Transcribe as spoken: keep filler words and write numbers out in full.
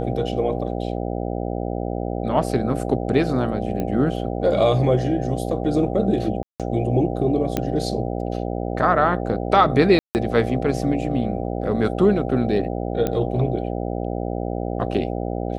tentar te dar um ataque. Nossa, ele não ficou preso na armadilha de urso? É, a armadilha de urso tá presa no pé dele. Ele tá indo mancando na sua direção. Caraca. Tá, beleza. Ele vai vir pra cima de mim. É o meu turno ou o turno dele? É, é o turno dele. Ok.